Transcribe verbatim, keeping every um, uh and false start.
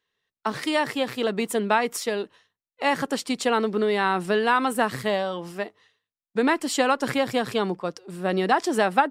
הכי הכי הכי לביטס אנד בייטס של איך התשתית שלנו בנויה, ולמה זה אחר, ובאמת השאלות הכי הכי הכי עמוקות. ואני יודעת שזה עבד